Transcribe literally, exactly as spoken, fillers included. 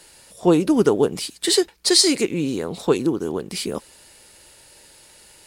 回路的问题，就是这是一个语言回路的问题哦。